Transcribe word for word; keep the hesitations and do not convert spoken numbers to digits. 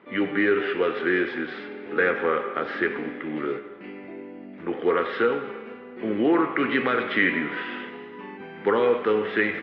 e o berço às vezes leva à sepultura. No coração, um horto de martírios, brotam sem